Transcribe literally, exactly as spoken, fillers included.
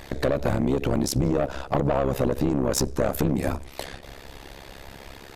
كانت أهميتها النسبية أربعة وثلاثين فاصلة ستة بالمئة.